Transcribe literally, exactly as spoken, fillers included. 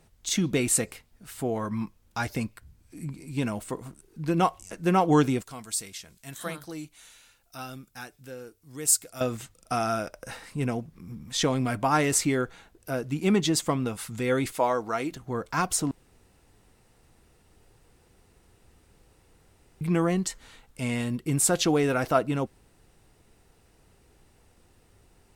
too basic for, I think, you know, for they're not they're not worthy of conversation. And frankly, huh. um, at the risk of uh, you know showing my bias here, uh, the images from the very far right were absolutely ignorant, and in such a way that I thought, you know,